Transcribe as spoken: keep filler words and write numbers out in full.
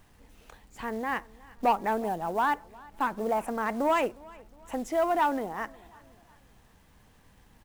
ฉันน่ะบอกดาวเหนือแล้วว่าฝากดูแลสมาร์ทด้วยฉันเชื่อว่าดาวเหนือ